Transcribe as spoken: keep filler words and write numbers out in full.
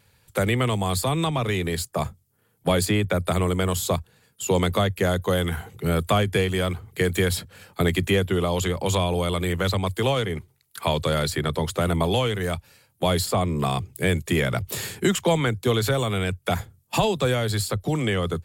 tämä nimenomaan Sanna Marinista vai siitä, että hän oli menossa Suomen kaikkien aikojen taiteilijan, kenties ainakin tietyillä osa-alueilla, niin Vesa-Matti Loirin hautajaisiin, että onko tämä enemmän Loiria vai Sannaa, en tiedä. Yksi kommentti oli sellainen, että hautajaisissa kunnioitet,